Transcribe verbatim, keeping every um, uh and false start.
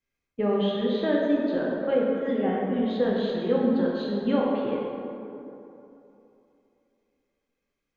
有时设计者会自然预设使用者是右撇子。